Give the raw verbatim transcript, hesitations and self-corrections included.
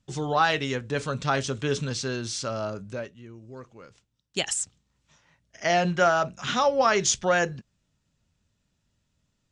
variety of different types of businesses uh, that you work with. Yes. And uh, how widespread